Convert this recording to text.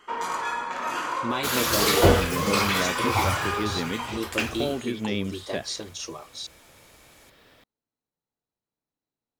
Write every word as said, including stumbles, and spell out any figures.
My his image and called his name Seth.